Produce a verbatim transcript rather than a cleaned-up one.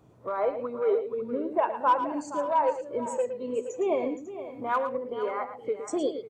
right? We, we moved that five units to the right. Instead of being at ten, now we're going to be at fifteen.